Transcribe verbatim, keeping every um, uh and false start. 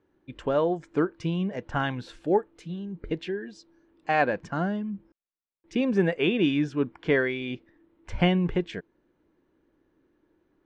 twelve, thirteen, at times fourteen pitchers at a time. Teams in the eighties would carry ten pitchers.